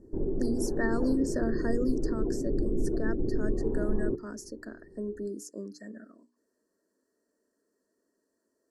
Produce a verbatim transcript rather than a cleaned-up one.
These values are highly toxic in Scab tetragona postica and bees in general.